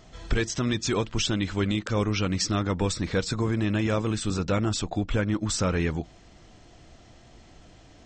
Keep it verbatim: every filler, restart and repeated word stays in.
Predstavnici otpuštenih vojnika oružanih snaga Bosne i Hercegovine najavili su za danas okupljanje u Sarajevu.